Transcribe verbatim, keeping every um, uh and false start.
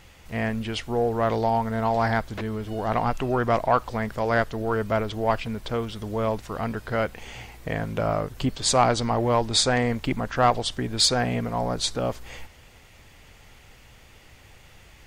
and just roll right along, and then all I have to do is, I don't have to worry about arc length. All I have to worry about is watching the toes of the weld for undercut, and uh, keep the size of my weld the same, keep my travel speed the same, and all that stuff.